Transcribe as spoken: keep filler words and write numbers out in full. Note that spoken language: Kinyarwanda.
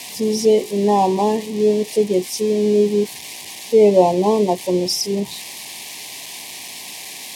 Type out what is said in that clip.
Abagize Inama y Ubutegetsi n ibirebana na Komisiyo